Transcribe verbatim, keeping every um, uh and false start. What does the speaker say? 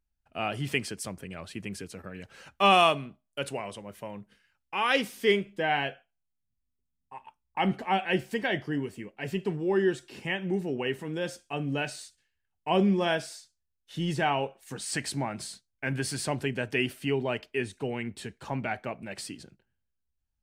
Uh, he thinks it's something else. He thinks it's a hernia. Um, that's why I was on my phone. I think that I, I'm. I, I think I agree with you. I think the Warriors can't move away from this unless, unless he's out for six months, and this is something that they feel like is going to come back up next season.